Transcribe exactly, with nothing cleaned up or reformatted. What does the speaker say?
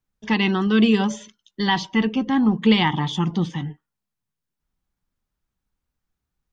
Gatazkaren ondorioz, lasterketa nuklearra sortu zen.